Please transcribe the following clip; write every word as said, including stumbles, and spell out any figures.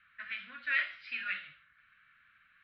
Lo que hacéis mucho es si duele.